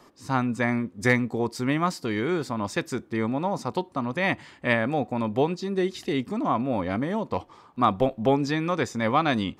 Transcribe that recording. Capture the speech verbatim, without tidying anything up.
さんぜん善行を積みますというその説っていうものを悟ったので、えー、もうこの凡人で生きていくのはもうやめようと、まあ、凡人のですね罠に